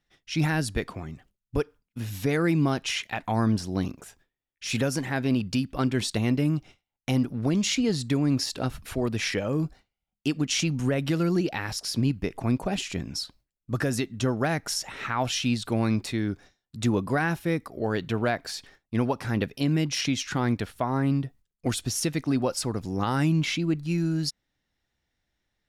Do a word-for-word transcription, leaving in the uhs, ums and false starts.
She has Bitcoin, but very much at arm's length. She doesn't have any deep understanding, and when she is doing stuff for the show, it would she regularly asks me Bitcoin questions because it directs how she's going to do a graphic, or it directs, you know, what kind of image she's trying to find, or specifically what sort of line she would use.